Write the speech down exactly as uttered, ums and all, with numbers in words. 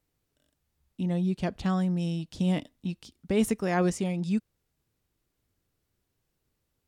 you know, you kept telling me you can't, you basically I was hearing you